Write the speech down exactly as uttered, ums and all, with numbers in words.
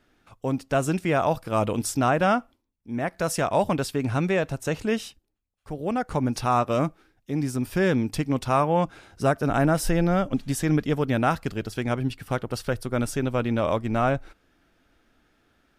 Und da sind wir ja auch gerade. Und Snyder merkt das ja auch. Und deswegen haben wir ja tatsächlich Corona-Kommentare in diesem Film. Tig Notaro sagt in einer Szene, und die Szene mit ihr wurden ja nachgedreht, deswegen habe ich mich gefragt, ob das vielleicht sogar eine Szene war, die in der Original